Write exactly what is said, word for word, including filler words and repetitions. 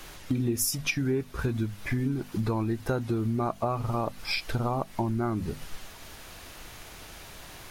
Il est situé près de Pune dans l'État de Maharashtra en Inde.